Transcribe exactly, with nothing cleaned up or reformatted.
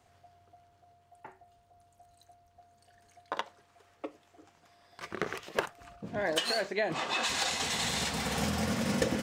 Alright, let's try this again.